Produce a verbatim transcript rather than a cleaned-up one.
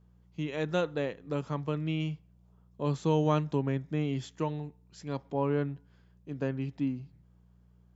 he added that the company also want to maintain its strong Singaporean identity